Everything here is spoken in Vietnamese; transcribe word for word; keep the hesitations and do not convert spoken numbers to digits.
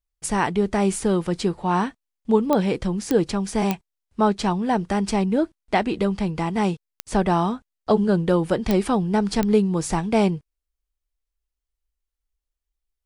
Dạ đưa tay sờ vào chìa khóa, muốn mở hệ thống sưởi trong xe, mau chóng làm tan chai nước đã bị đông thành đá này. Sau đó, ông ngẩng đầu vẫn thấy phòng năm trăm lẻ một sáng đèn.